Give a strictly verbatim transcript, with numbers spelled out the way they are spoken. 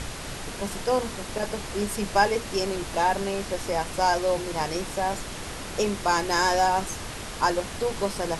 Casi todos nuestros platos principales tienen carne, ya sea asado, milanesas, empanadas, a los tucos, a las